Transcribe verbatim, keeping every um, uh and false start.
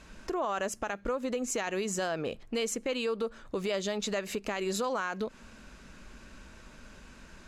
horas para providenciar o exame. Nesse período, o viajante deve ficar isolado